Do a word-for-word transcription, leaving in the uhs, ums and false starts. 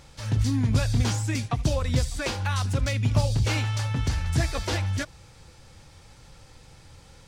Mm, let me see a forty or Saint Ives or maybe O E. Take a pic.